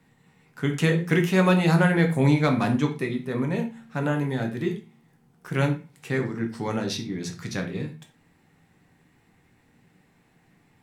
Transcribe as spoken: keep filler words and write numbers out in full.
그렇게 그렇게 해야만이 하나님의 공의가 만족되기 때문에 하나님의 아들이 그렇게 우리를 구원하시기 위해서 그 자리에